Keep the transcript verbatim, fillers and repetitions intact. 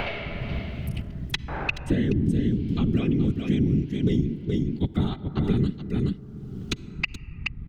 Aplana, aplana, aplana,